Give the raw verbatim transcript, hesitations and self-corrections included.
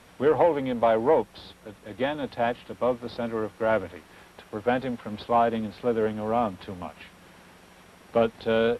We're holding him by ropes, again attached above the center of gravity, to prevent him from sliding and slithering around too much. But uh,